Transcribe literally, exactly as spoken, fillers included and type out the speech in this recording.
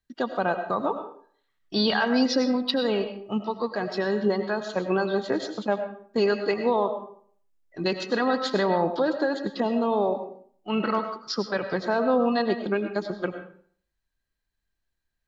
para todo. Y a mí soy mucho de un poco canciones lentas algunas veces. O sea, te digo, tengo de extremo a extremo. Puedo estar escuchando un rock súper pesado, una electrónica súper